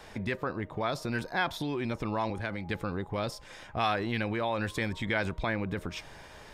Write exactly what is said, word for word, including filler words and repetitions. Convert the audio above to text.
different requests, and there's absolutely nothing wrong with having different requests. Uh, you know, we all understand that you guys are playing with different